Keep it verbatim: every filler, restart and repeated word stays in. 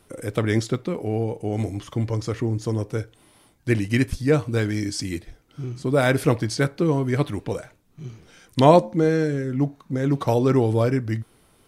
etableringsstøtte og, og momskompensasjon, sånn at det, det ligger i tida, det vi sier. Mm. Så det er fremtidsrettet, og vi har tro på det. Mm. Mat med, lo, med lokale råvarer, bygg